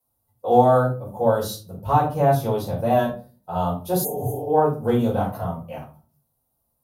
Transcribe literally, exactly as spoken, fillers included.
Or, of course, the podcast, you always have that, um, just or radio dot com app.